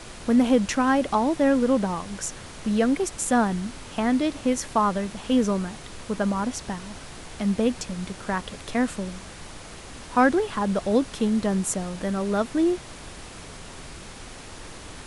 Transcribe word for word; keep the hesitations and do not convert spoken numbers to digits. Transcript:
When they had tried all their little dogs, the youngest son handed his father the hazelnut with a modest bow, and begged him to crack it carefully. Hardly had the old king done so than a lovely